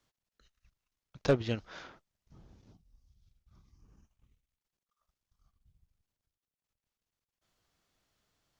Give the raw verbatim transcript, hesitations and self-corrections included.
Tabii canım.